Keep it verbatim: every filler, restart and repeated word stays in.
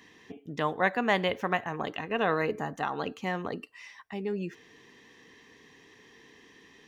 don't recommend it for my, I'm like, I gotta write that down. Like, Kim, like, I know you